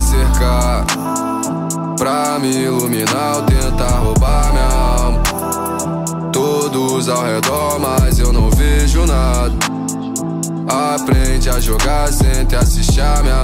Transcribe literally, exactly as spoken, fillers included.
cercar pra me iluminar ou tentar roubar minha alma. Todos ao redor, mas eu não vejo nada. Aprende a jogar sem te assistir a minha